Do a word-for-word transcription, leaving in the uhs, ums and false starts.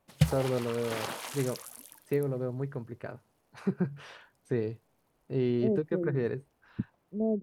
Sordo lo veo, digo, ciego lo veo muy complicado. Sí. ¿Y tú qué Ok. prefieres? No,